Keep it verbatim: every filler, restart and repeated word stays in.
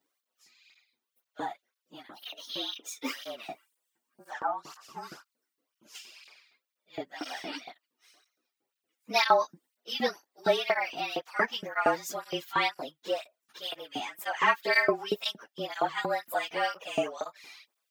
But, you know, it heats in it. So, yeah, that's in it. Now, even later in a parking garage is when we finally get Candyman. So after we think, you know, Helen's like, okay, well,